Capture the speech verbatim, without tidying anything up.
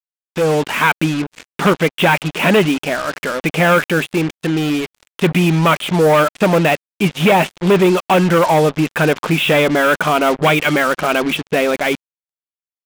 filled, happy, perfect Jackie Kennedy character. The character seems to me to be much more someone that is, yes, living under all of these kind of cliche Americana, white Americana, we should say. Like, I